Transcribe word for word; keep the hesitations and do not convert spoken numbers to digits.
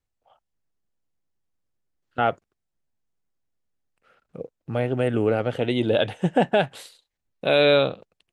ครับไม่ไม่รู้นะครับไม่เคยได้ยินเลยอันเออ